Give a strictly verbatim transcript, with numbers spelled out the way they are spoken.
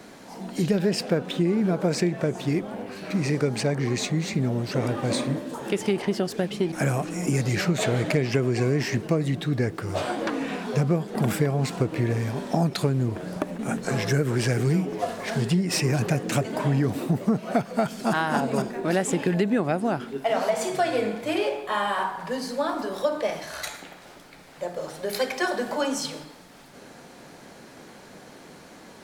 Il avait ce papier, il m'a passé le papier. Puis c'est comme ça que j'ai su, sinon je n'aurais pas su. Qu'est-ce qui est écrit sur ce papier ? Alors, il y a des choses sur lesquelles, je dois vous avouer, je ne suis pas du tout d'accord. D'abord, conférence populaire, entre nous. Je dois vous avouer, je me dis, c'est un tas de trappe-couillons. Ah bon, voilà, c'est que le début, on va voir. Alors, la citoyenneté a besoin de repères, d'abord, de facteurs de cohésion.